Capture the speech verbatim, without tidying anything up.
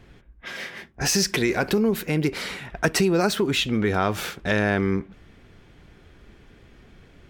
This is great. I don't know if M D... I tell you what, that's what we should maybe have. Um,